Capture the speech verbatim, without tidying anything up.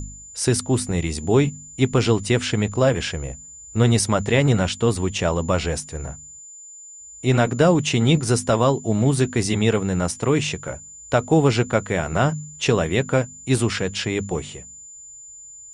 с искусной резьбой и пожелтевшими клавишами, но несмотря ни на что звучало божественно. Иногда ученик заставал у Музы Казимировны настройщика, такого же, как и она, человека из ушедшей эпохи.